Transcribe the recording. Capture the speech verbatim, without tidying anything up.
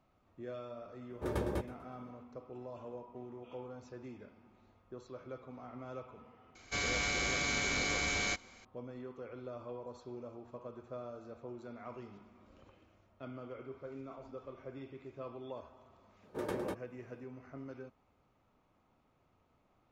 يا أيها الذين آمنوا اتقوا الله وقولوا قولا سديدا يصلح لكم أعمالكم ومن يطع الله ورسوله فقد فاز فوزا عظيما. أما بعد، فإن أصدق الحديث كتاب الله، وخير الهدي هدي محمد